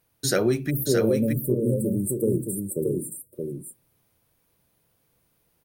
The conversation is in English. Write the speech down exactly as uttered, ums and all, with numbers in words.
A week before, a week before, please.